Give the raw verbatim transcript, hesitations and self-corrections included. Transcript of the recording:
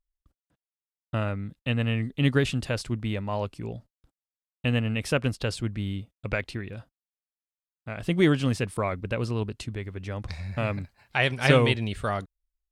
Um, and then an integration test would be a molecule. And then an acceptance test would be a bacteria. Uh, I think we originally said frog, but that was a little bit too big of a jump. Um, I haven't, so, I haven't made any frog.